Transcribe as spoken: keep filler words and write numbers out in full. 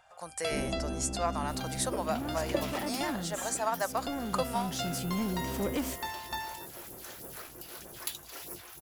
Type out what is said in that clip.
Raconter ton histoire dans l'introduction, mais on va, on va y revenir. J'aimerais savoir d'abord comment...